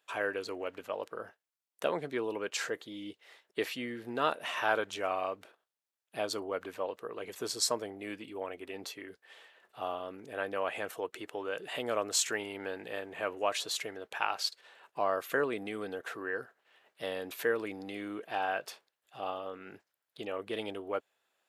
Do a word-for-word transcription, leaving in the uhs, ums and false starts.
hired as a web developer. That one can be a little bit tricky if you've not had a job as a web developer. Like if this is something new that you want to get into. Um, and I know a handful of people that hang out on the stream and, and have watched the stream in the past are fairly new in their career and fairly new at, um, you know, getting into web